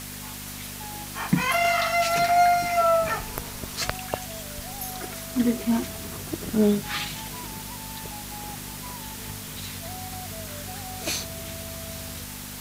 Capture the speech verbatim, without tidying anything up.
देखिए